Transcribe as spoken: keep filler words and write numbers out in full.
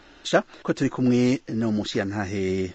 ko turi kumwe no musi yantahe